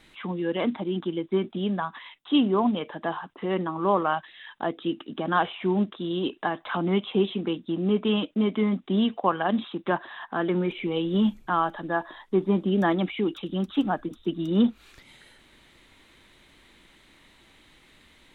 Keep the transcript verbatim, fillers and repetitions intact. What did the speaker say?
Shungyuren Taringi Dina, Ji Yong Netada Per Nanglola, Ji Gana Shunki, Tanu Chasing Begi, Nedun Di Kolan, Shika, Limushui, Tanda, Lizendina, Yamshu, Chicken Chinga, Sigi.